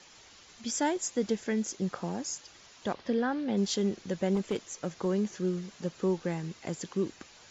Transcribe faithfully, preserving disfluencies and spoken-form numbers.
Besides the difference in cost, Doctor Lam mentioned the benefits of going through the programme as a group.